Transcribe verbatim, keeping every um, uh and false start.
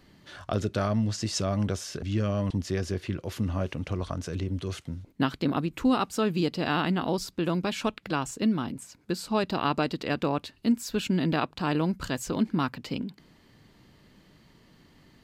Also da muss ich sagen, dass wir sehr, sehr viel Offenheit und Toleranz erleben durften. Nach dem Abitur absolvierte er eine Ausbildung bei Schottglas in Mainz. Bis heute arbeitet er dort, inzwischen in der Abteilung Presse und Marketing.